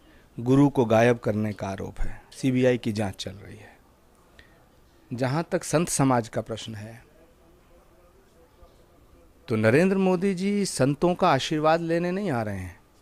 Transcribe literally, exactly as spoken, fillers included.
गुरु को गायब करने का आरोप है, सीबीआई की जांच चल रही है। जहां तक संत समाज का प्रश्न है, तो नरेंद्र मोदी जी संतों का आशीर्वाद लेने नहीं आ रहे हैं।